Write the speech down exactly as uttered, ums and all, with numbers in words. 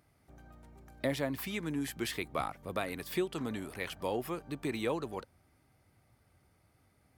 Er zijn vier menus beschikbaar, waarbij in het filtermenu rechtsboven de periode wordt